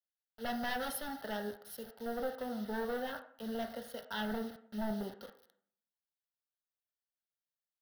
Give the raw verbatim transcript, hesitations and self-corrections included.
La nave central se cubre con bóveda en la que se abren volutos.